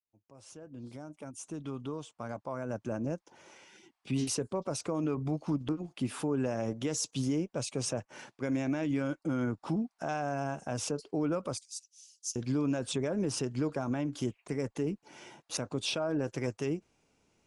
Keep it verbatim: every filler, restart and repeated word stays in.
On possède une grande quantité d'eau douce par rapport à la planète. Puis, c'est pas parce qu'on a beaucoup d'eau qu'il faut la gaspiller, parce que ça, premièrement, il y a un, un coût à, à cette eau-là, parce que c'est de l'eau naturelle, mais c'est de l'eau quand même qui est traitée. Ça coûte cher la traiter.